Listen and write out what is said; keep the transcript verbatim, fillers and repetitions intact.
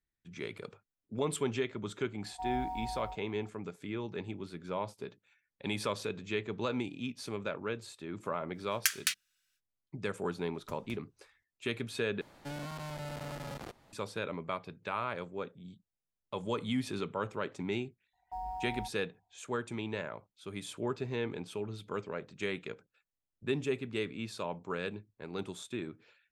to Jacob. Once when Jacob was cooking stew, Esau came in from the field, and he was exhausted. And Esau said to Jacob, "Let me eat some of that red stew, for I am exhausted." Therefore his name was called Edom. Jacob said, Esau said, "I'm about to die. Of what, of what use is a birthright to me?" Jacob said, "Swear to me now." So he swore to him and sold his birthright to Jacob. Then Jacob gave Esau bread and lentil stew.